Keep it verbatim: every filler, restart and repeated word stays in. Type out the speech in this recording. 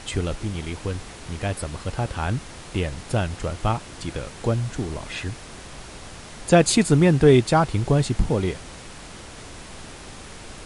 娶了逼你离婚，你该怎么和他谈？点赞转发，记得关注老师。在妻子面对家庭关系破裂